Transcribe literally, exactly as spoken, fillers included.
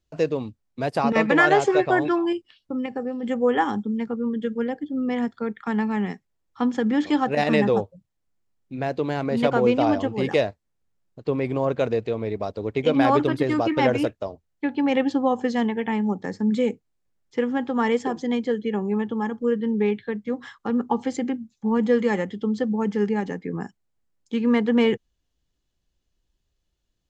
बनाते तुम। मैं चाहता मैं हूँ तुम्हारे बनाना हाथ का शुरू कर खाऊं। दूंगी। तुमने कभी मुझे बोला तुमने कभी मुझे बोला कि तुम्हें मेरे हाथ का खाना खाना है? हम सभी उसके हाथ का रहने खाना दो। खाते हैं। मैं तुम्हें तुमने हमेशा कभी बोलता नहीं आया मुझे हूँ, ठीक बोला। है। तुम इग्नोर कर देते हो मेरी बातों को, ठीक है। मैं भी इग्नोर करती तुमसे इस क्योंकि बात पे मैं लड़ भी सकता हूँ। क्योंकि मेरे भी सुबह ऑफिस जाने का टाइम होता है, समझे? सिर्फ मैं तुम्हारे हिसाब तुम से नहीं चलती रहूंगी, मैं तुम्हारा पूरे दिन वेट करती हूँ। और मैं ऑफिस से भी बहुत जल्दी आ जाती हूँ, तुमसे बहुत जल्दी आ जाती हूँ मैं। क्योंकि मैं तो मेरे